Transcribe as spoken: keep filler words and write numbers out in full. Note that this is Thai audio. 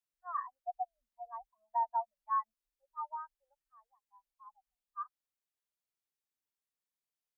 ค่ะอันนี้ก็เป็นหนึ่งไฮไลท์ของโรงแรมเราเหมือนกันไม่ทราบว่าคุณลูกค้าอยากจะทานแบบไหนคะ